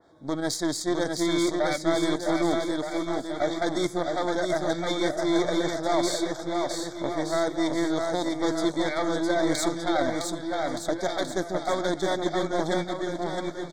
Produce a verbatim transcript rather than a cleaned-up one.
ضمن سلسلة أعمال القلوب الحديث حول أهمية الإخلاص. وفي هذه الخطبة بعون الله سبحانه أتحدث حول جانب مهم